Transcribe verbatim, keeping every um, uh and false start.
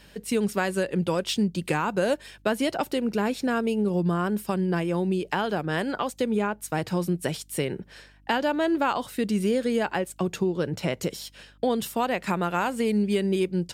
beziehungsweise im Deutschen Die Gabe, basiert auf dem gleichnamigen Roman von Naomi Alderman aus dem Jahr zweitausendsechzehn. Alderman war auch für die Serie als Autorin tätig. Und vor der Kamera sehen wir neben